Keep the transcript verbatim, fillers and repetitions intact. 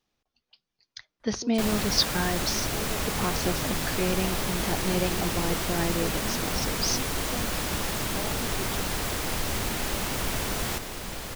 This manual describes the process of creating and detonating a wide variety of explosives.